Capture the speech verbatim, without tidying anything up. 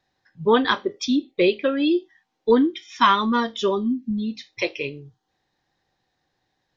Bon Appetit Bakery und Farmer John Meat Packing.